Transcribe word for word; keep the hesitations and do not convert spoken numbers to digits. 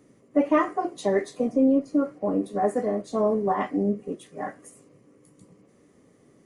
The Catholic Church continued to appoint residential Latin patriarchs.